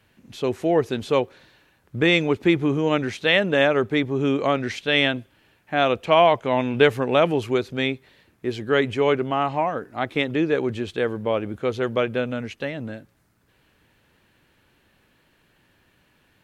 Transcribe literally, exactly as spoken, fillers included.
and so forth. And so being with people who understand that, or people who understand how to talk on different levels with me, is a great joy to my heart. I can't do that with just everybody because everybody doesn't understand that.